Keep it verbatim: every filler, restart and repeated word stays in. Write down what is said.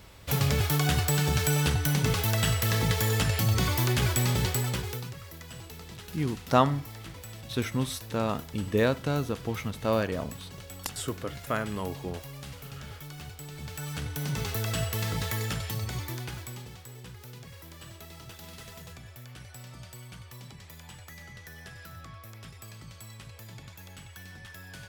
И оттам всъщност идеята започна да става реалност. Супер, това е много хубаво.